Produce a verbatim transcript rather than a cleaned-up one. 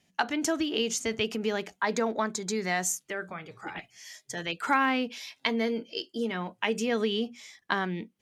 up until the age that they can be like, I don't want to do this, they're going to cry. So they cry. And then, you know, ideally, um,